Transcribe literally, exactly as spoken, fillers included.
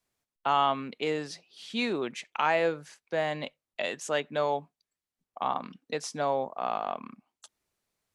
um, is huge. I've been it's like no, um, it's no, um